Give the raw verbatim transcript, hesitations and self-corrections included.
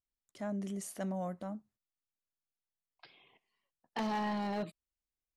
Kendi listeme oradan. Ee,